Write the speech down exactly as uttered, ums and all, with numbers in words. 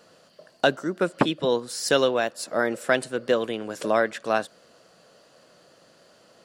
A group of people's silhouettes are in front of a building with large glass